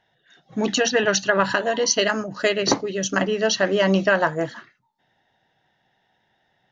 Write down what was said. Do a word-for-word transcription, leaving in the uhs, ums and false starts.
Muchos de los trabajadores eran mujeres cuyos maridos habían ido a la guerra.